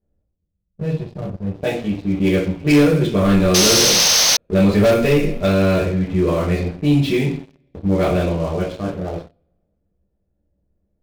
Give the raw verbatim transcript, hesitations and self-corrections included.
Let's just start with thank you to Diego from Clio, who's behind our logo. Lemos Evante, uh, who do our amazing theme tune. More about them on our website.